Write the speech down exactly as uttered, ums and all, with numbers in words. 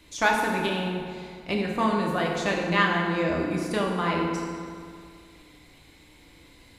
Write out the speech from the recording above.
stress of the game and your phone is like shutting down on you, you still might